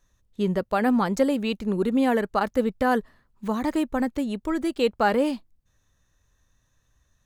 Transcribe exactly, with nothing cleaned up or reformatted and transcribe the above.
இந்த பணம் அஞ்சலை வீட்டின் உரிமையாளர் பார்த்துவிட்டால், வாடகை பணத்தை இப்பொழுதே கேட்பாரே